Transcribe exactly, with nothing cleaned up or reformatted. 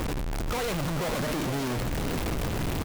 ก็ยังทำตัวปกติดี